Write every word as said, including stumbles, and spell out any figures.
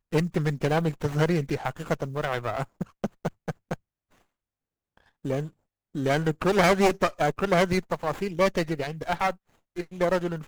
انت من كلامك تظهري انت حقيقة مرعبة. لأن لأن كل هذه الت- كل هذه التفاصيل لا تجد عند أحد إلا رجل